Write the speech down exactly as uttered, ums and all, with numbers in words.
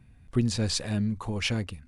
Princess M. Korchagin.